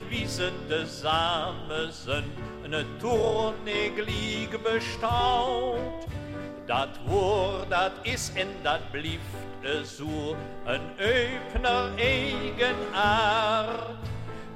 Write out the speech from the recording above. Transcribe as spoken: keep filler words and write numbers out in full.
wie sie zusammen sind, eine Turneglieg bestaut. Dat Wur, dat is en dat blieft so, een öpner Eigenart.